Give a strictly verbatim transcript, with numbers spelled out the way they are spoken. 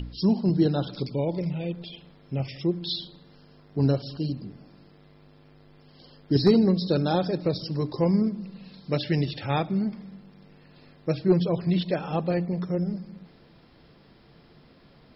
suchen wir nach Geborgenheit, nach Schutz und nach Frieden. Wir sehnen uns danach, etwas zu bekommen, was wir nicht haben, was wir uns auch nicht erarbeiten können.